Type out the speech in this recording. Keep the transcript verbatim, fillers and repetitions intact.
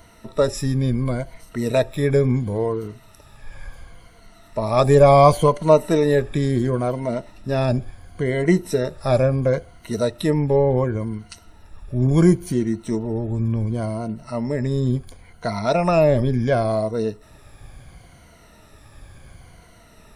മുത്തശ്ശി നിന്ന് പിറക്കിടുമ്പോൾ പാതിരാ സ്വപ്നത്തിൽ ഞെട്ടിയുണർന്ന് ഞാൻ പേടിച്ച് അരണ്ട് കിതയ്ക്കുമ്പോഴും ഊറിച്ചിരിച്ചു പോകുന്നു ഞാൻ അമ്മിണി കാരണമില്ലാതെ.